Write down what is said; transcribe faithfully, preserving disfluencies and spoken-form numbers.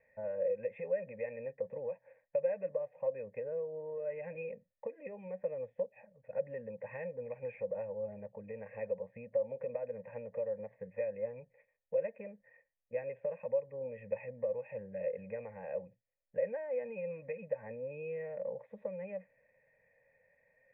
آه، لا شيء واجب يعني ان انت تروح. فبقابل بقى اصحابي وكده، ويعني كل يوم مثلا الصبح قبل الامتحان بنروح نشرب قهوة، ناكل لنا حاجة بسيطة، ممكن بعد الامتحان نكرر نفس الفعل يعني. ولكن يعني بصراحة برضو مش بحب اروح ال- الجامعة قوي، لانها يعني بعيدة عني، وخصوصا ان هي